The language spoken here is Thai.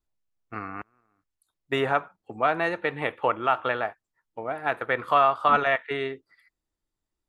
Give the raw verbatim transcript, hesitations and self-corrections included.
อืมดีครับผมว่าน่าจะเป็นเหตุผลหลักเลยแหละผมว่าอาจจะเป็นข้อข้อแรกที่